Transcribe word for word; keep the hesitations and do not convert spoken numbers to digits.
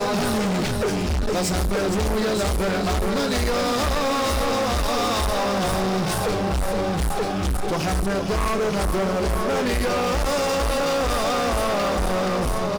فسافروا يا الأرمنية تحمي دار نظر المنية